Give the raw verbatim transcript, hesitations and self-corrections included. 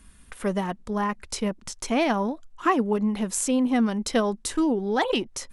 For that black-tipped tail, I wouldn't have seen him until too late.